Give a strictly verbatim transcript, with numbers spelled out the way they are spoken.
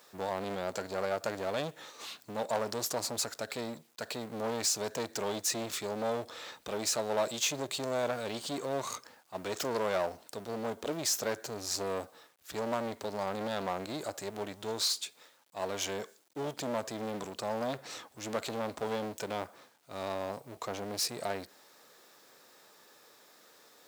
bol anime a tak ďalej a tak ďalej. No ale dostal som sa k takej, takej mojej svätej trojici filmov. Prvý sa volá Ichigo Killer, Riki Och a Battle Royale. To bol môj prvý stret s filmami podľa anime a mangy a tie boli dosť, ale že ultimatívne brutálne. Už iba keď vám poviem, teda uh, ukážeme si aj